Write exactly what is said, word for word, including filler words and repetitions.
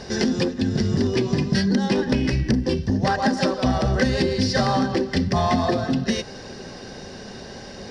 What a separation on the